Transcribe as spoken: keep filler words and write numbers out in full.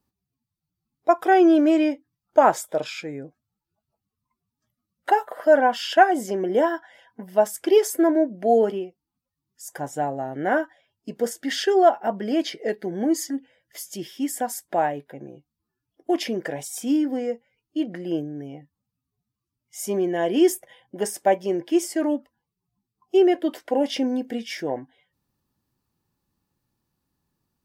По крайней мере, пасторшею. «Как хороша земля в воскресном уборе!» — сказала она и поспешила облечь эту мысль в стихи со спайками, очень красивые и длинные. Семинарист господин Кисеруб, имя тут, впрочем, ни при чем.